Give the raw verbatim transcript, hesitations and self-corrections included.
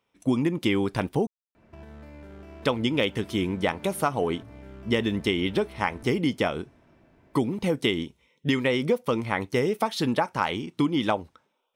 quận Ninh Kiều, thành phố. Trong những ngày thực hiện giãn cách xã hội, gia đình chị rất hạn chế đi chợ. Cũng theo chị, điều này góp phần hạn chế phát sinh rác thải, túi ni lông.